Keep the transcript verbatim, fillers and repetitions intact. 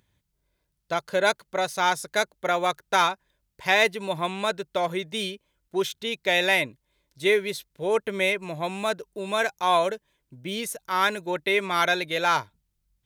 तखरक प्रशासकक प्रवक्ता फैज मोहम्मद तौहीदी पुष्टि कयलनि, जे विस्फोटमे मोहम्मद उमर आओर बीस आन गोटे मारल गेलाह।